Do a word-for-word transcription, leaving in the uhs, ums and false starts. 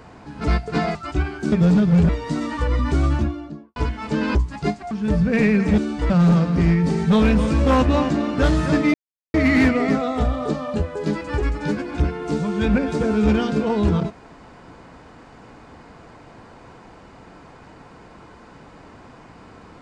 Zvezde stati, dove s tobom da sniva, može vetar vratova.